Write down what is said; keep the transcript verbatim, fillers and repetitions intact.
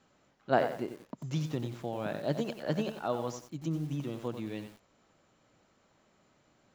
like the D twenty four right. I think I think I was eating D twenty four durian.